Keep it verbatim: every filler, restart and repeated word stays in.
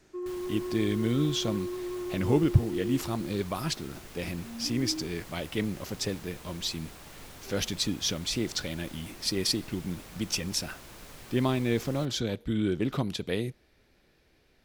Et øh, møde, som han håbede på, ja ligefrem øh, varslede, da han senest øh, var igennem og fortalte om sin første tid som cheftræner i C S C-klubben Vicenza. Det er mig en øh, fornøjelse at byde velkommen tilbage